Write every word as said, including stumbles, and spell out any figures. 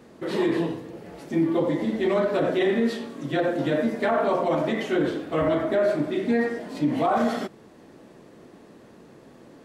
Στην τοπική κοινότητα Κέρδης, για, γιατί κάτω από αντίξωες πραγματικά συνθήκες συμβάλλει